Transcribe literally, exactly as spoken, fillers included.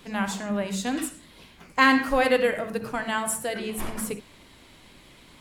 International Relations and co-editor of the Cornell Studies in Security.